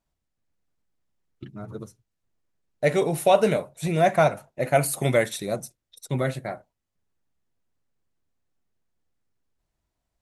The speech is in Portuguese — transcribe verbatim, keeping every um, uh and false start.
Nada, eu- É que o o foda, meu, assim, não é caro. É caro se converte, tá ligado? Se converte é caro.